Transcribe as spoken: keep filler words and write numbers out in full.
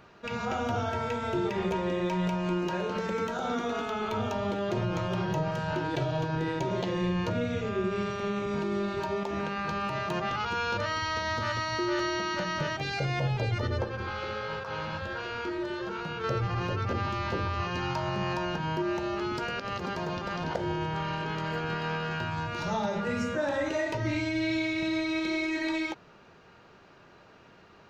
दिसतंय तीर